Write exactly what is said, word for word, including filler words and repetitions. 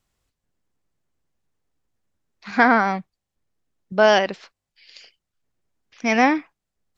हाँ, बर्फ, है ना।